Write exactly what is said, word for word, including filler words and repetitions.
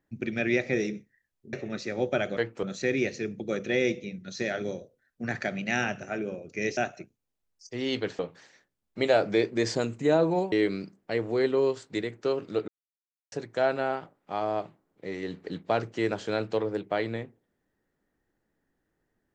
un primer viaje de, como decías vos, para conocer y hacer un poco de trekking, no sé, algo, unas caminatas, algo que desastre. Sí, perfecto. Mira, de, de Santiago eh, hay vuelos directos, lo, lo cercana a eh, el, el Parque Nacional Torres del Paine.